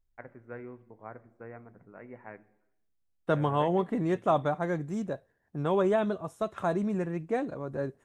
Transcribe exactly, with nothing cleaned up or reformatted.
عارف ازاي يصبغ، عارف ازاي يعمل اي حاجه. طب ما هو ولكن ممكن يطلع بحاجة جديدة، ان هو يعمل قصات حريمي للرجالة.